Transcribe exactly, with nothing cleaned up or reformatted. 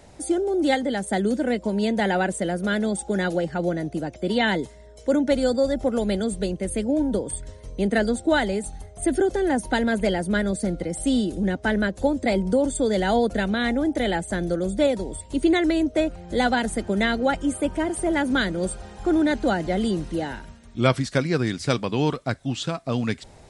La Organización Mundial de la Salud recomienda lavarse las manos con agua y jabón antibacterial por un periodo de por lo menos veinte segundos, mientras los cuales se frotan las palmas de las manos entre sí, una palma contra el dorso de la otra mano entrelazando los dedos, y finalmente lavarse con agua y secarse las manos con una toalla limpia. La Fiscalía de El Salvador acusa a un ex